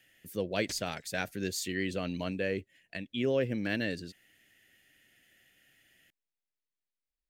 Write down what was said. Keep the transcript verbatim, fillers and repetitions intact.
the White Sox after this series on Monday, and Eloy Jimenez is